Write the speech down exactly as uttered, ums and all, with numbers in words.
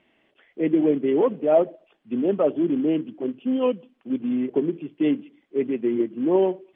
And when they walked out, the members who remained continued with the committee stage, and they had no